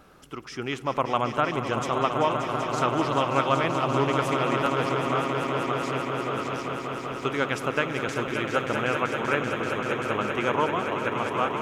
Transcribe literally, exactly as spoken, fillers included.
Obstruccionisme parlamentari mitjançant la qual s'abusa del reglament amb l'única finalitat d'ajornar. Tot i que aquesta tècnica s'ha utilitzat de manera recurrent des de l'antiga Roma, el terme pla